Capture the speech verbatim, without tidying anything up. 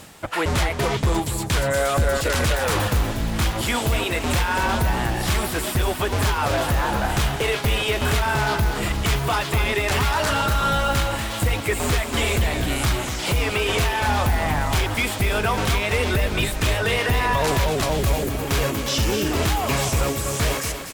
with Echo Boost, girl. Check it out. You ain't a dime, use a silver dollar. It'd be a crime if I didn't holler. Take a second, hear me out. If you still don't get it, let me spell it out. Oh, oh, oh, oh, M G, you're so sexy.